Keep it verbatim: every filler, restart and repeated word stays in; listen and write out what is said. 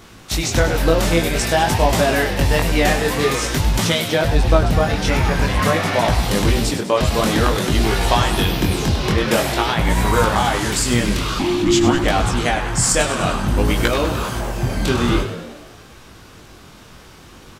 He started locating his fastball better, and then he added his changeup, his Bugs Bunny changeup, and his breaking ball. Yeah, we didn't see the Bugs Bunny early. He would find it and end up tying a career high. You're seeing strikeouts. He had seven of them. But we go to the